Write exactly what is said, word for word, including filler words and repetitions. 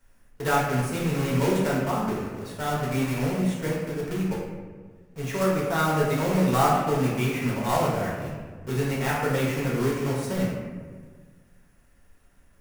The doctrine seemingly most unpopular was found to be the only strength of the people. In short, we found that the only logical negation of oligarchy was in the affirmation of original sin.